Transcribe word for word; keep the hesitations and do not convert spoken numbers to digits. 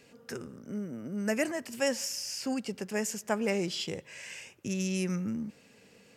Наверное, это твоя суть, это твоя составляющая. И